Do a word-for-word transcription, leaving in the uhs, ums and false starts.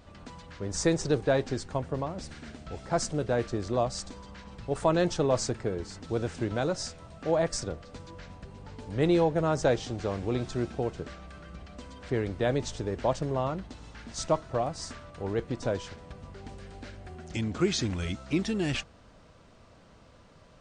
When sensitive data is compromised, or customer data is lost, or financial loss occurs, whether through malice or accident. Many organisations are unwilling to report it, fearing damage to their bottom line, stock price or reputation. Increasingly, international